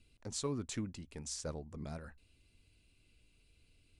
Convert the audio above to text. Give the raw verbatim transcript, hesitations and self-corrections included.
And so the two deacons settled the matter.